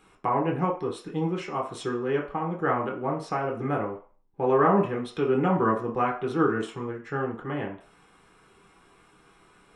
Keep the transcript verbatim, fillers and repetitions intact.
Bound and helpless, the English officer lay upon the ground at one side of the meadow, while around him stood a number of the black deserters from the German command.